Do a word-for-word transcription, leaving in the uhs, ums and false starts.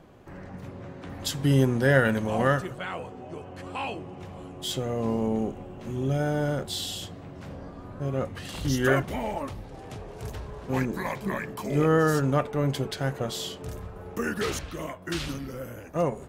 to be in there anymore. So let's head up here. You're not going to attack us. Biggest gut in the land. Oh,